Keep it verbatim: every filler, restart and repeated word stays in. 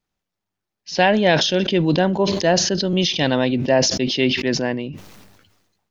سر یخچال که بودم گفت دستتو میشکنم اگه دست به کیک بزنی